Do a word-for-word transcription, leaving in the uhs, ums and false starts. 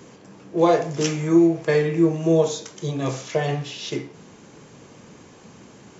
What do you value most in a friendship?